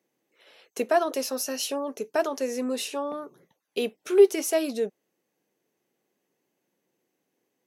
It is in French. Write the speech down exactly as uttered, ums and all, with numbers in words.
T'es pas dans tes sensations, t'es pas dans tes émotions, et plus t'essayes de